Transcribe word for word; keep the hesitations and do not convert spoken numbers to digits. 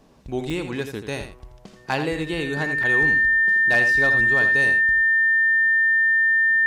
모기에 물렸을 때, 알레르기에 의한 가려움, 날씨가 건조할 때,